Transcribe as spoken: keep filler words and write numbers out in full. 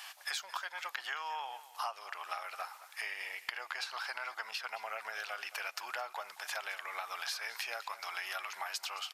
Es un género que yo adoro, la verdad. Eh, creo que es el género que me hizo enamorarme de la literatura cuando empecé a leerlo en la adolescencia, cuando leía a los maestros